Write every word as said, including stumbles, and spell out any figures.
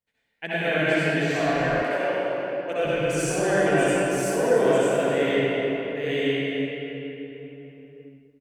And then they just finished off their kill. But the, the story was the story was that they they